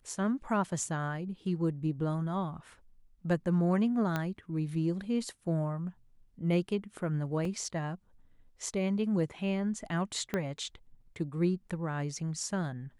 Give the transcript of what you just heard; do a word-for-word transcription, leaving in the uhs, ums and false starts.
Some prophesied he would be blown off, but the morning light revealed his form, naked from the waist up, standing with hands outstretched to greet the rising sun.